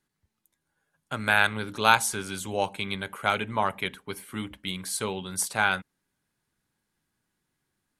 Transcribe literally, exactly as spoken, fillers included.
A man with glasses is walking in a crowded market with fruit being sold in stands.